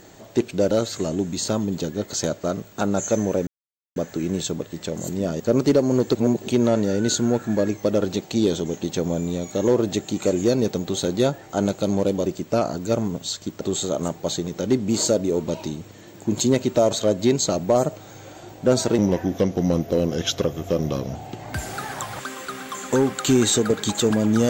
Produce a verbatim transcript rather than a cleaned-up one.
tips Dada selalu bisa menjaga kesehatan anakan murai batu ini Sobat Kicau Mania, karena tidak menutup kemungkinan ya, ini semua kembali kepada rezeki ya Sobat Kicau Mania. Kalau rezeki kalian ya tentu saja anakan murai batu kita agar kita tuh sesak napas ini tadi bisa diobati. Kuncinya kita harus rajin, sabar, dan sering melakukan pemantauan ekstra ke kandang. Oke Sobat Kicau Mania,